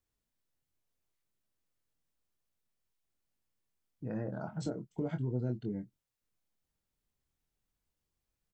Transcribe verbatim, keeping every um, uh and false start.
يعني حسب كل واحد وغزلته يعني.